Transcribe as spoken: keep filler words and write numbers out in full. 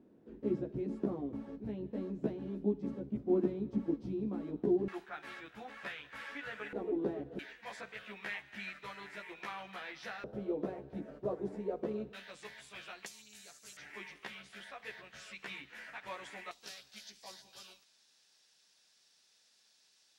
Eis a questão, nem tem zen, budista que porém, tipo Tima, eu tô no caminho do bem. Me lembrei da moleque, mal sabia que o McDonald's é do mal, mas já vi o leque, logo se abrir tantas opções ali. A frente foi difícil, saber pra onde seguir. Agora o som da track te falo fumando um